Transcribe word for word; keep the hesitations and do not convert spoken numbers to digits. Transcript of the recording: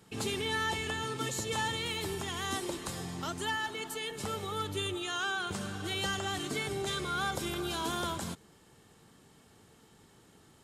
İçimi ayrılmış yerinden, adaletin bu mu dünya? Ne yar verdin ne mal dünya?